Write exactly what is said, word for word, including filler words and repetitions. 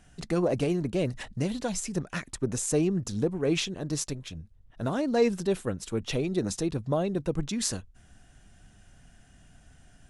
It go again and again, never did I see them act with the same deliberation and distinction, and I lay the difference to a change in the state of mind of the producer.